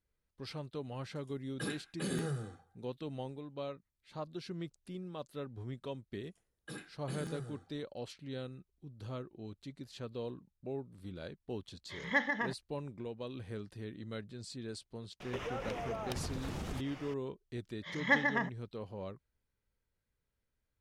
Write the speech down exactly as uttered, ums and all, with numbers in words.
প্রশান্ত মহাসাগরীয় দেশটিতে গত মঙ্গলবার সাত দশমিক তিন মাত্রার ভূমিকম্পে সহায়তা করতে অস্ট্রেলিয়ান উদ্ধার ও চিকিৎসা দল পোর্ট ভিলায় পৌঁছেছে। রেসপন্ড গ্লোবাল হেলথের emergency response director doctor basil লিউডোরো এতে চোদ্দ জন নিহত হওয়ার